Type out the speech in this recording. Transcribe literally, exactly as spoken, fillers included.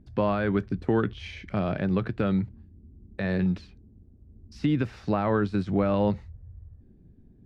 by with the torch uh, and look at them and see the flowers as well.